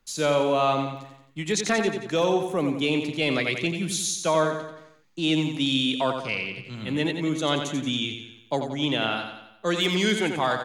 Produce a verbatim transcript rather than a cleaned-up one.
So um, you just kind of go from game to game. Like, I think you start in the arcade, mm-hmm. and then it moves on to the arena, or the amusement park,